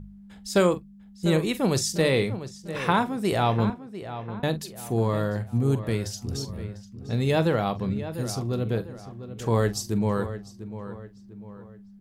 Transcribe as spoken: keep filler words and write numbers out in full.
So, you know, even with Stay, no, even with Stay half of the album, half of the album meant for mood-based listening, and the other album is a little bit towards the more